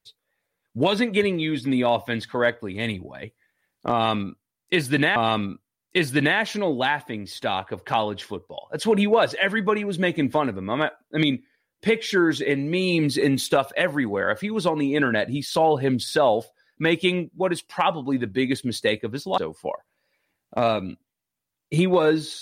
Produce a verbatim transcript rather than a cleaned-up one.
wasn't getting used in the offense correctly anyway, um, is the na- um, is the national laughing stock of college football. That's what he was. Everybody was making fun of him. I'm at, I mean, pictures and memes and stuff everywhere. If he was on the internet, he saw himself making what is probably the biggest mistake of his life so far. Um, he was